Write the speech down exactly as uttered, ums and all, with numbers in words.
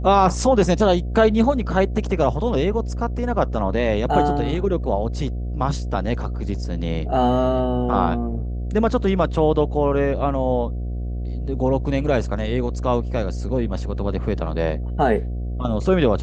ああ、そうですね。ただ一回日本に帰ってきてからほとんど英語使っていなかったので、やっぱりちょっと英語あ力は落ちましたね、確実に。あ、あはあ、い。で、まあちょっと今ちょうどこれ、あの、ご、ろくねんぐらいですかね、英語使う機会がすごい今仕事場で増えたので、はい。あの、そういう意味では